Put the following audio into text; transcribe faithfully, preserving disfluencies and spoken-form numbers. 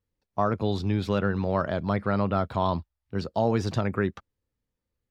articles, newsletter, and more at mike reynolds dot com. There's always a ton of great